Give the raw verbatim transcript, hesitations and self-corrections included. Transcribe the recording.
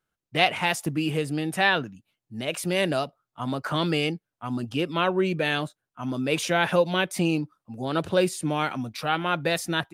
That has to be his mentality. Next man up. I'm going to come in. I'm going to get my rebounds. I'm going to make sure I help my team. I'm going to play smart. I'm going to try my best not to